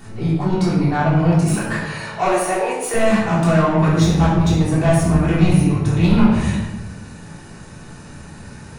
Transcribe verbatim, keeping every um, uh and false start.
i kulturni, naravno, utisak ove sedmice, a to je ovogodišnje takmičenje za Desimo Euroviziju u Torinu.